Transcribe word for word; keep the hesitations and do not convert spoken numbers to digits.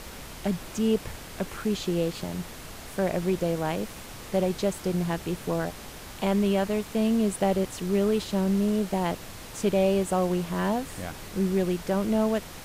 a deep appreciation for everyday life that I just didn't have before. And the other thing is that it's really shown me that today is all we have. Yeah. We really don't know what